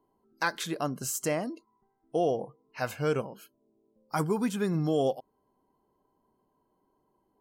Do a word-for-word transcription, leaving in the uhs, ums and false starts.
actually understand or have heard of. I will be doing more